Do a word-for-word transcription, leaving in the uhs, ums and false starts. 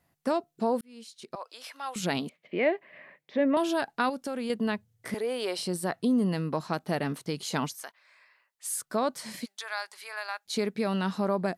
To powieść o ich małżeństwie, czy może autor jednak kryje się za innym bohaterem w tej książce? Scott Fitzgerald wiele lat cierpiał na chorobę